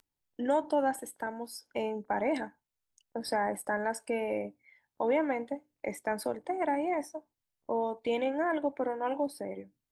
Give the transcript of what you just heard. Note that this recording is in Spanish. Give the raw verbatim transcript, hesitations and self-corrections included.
no todas estamos en pareja. O sea, están las que obviamente están solteras y eso, o tienen algo, pero no algo serio.